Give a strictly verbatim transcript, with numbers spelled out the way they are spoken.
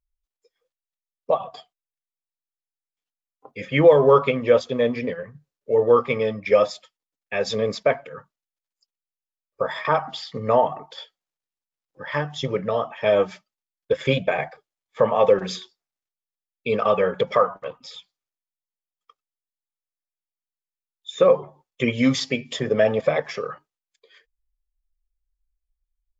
But if you are working just in engineering or working in just as an inspector, perhaps not, perhaps you would not have the feedback from others in other departments. So, do you speak to the manufacturer?